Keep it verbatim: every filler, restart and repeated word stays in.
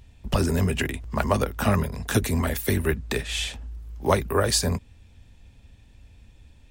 Pleasant imagery. My mother, Carmen, cooking my favorite dish. White rice and